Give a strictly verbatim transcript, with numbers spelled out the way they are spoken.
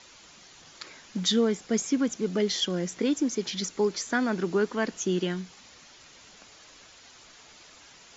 Джой, спасибо тебе большое. Встретимся через полчаса на другой квартире.